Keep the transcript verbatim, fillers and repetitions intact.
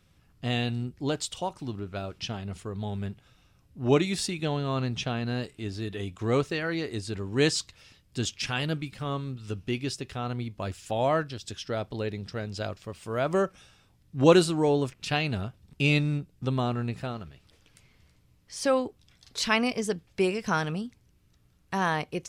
And let's talk a little bit about China for a moment. What do you see going on in China? Is it a growth area? Is it a risk? Does China become the biggest economy by far, just extrapolating trends out for forever? What is the role of China in the modern economy? So China is a big economy. Uh, it's